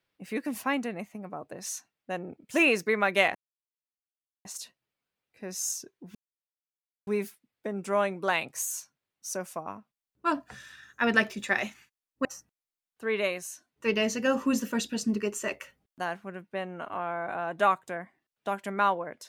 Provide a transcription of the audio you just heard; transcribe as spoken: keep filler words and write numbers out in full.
If you can find anything about this, then please be my guest. Because we've been drawing blanks so far. Well, I would like to try. Wait. Three days. Three days ago? Who's the first person to get sick? That would have been our uh, doctor, Doctor Malwart.